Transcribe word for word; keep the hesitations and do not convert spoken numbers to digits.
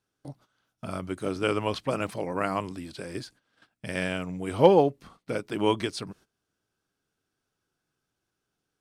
uh, because they're the most plentiful around these days. And we hope that they will get some